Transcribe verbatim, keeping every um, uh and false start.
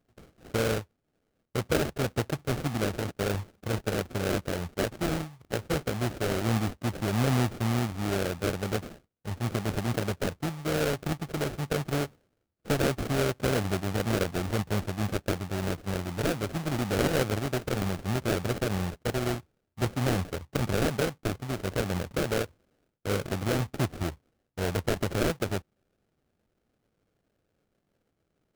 să ofere pe cât posibil această preferență în spațiu. O să se ducă în discuție nemulțumiți, dar vedeți, în funcție de ședința de partid, criticile sunt pentru căreți colegi de guvernare, de exemplu, în ședința Partidului Național Liberal, de sigur, liberalii a vorbit despre nemulțumit la adresa Ministerului de Finanțe. Între ele, de Partidul Social-Democrat, de Adrian Cucu. De fapt,